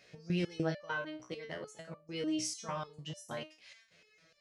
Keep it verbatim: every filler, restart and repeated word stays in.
really, like, loud and clear that was, like, a really strong, just, like